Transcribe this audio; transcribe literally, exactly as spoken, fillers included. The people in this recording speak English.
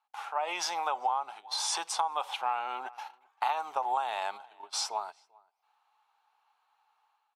praising the one who sits on the throne and the Lamb who was slain.